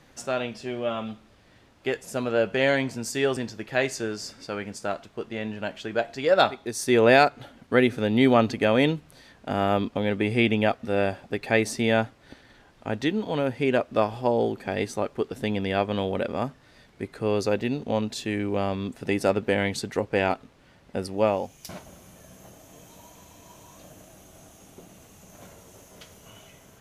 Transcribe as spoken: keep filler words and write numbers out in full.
Starting to um, get some of the bearings and seals into the cases so we can start to put the engine actually back together. Pick this seal out, ready for the new one to go in. Um, I'm going to be heating up the, the case here. I didn't want to heat up the whole case, like put the thing in the oven or whatever, because I didn't want to um, for these other bearings to drop out as well.